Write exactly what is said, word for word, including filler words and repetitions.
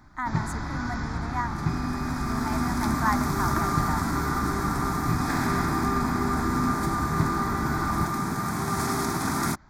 อ่านหนังสือพิมพ์วันนี้หรือยังดูในเรื่องนั้นกลายเป็นข่าวใหญ่แล้ว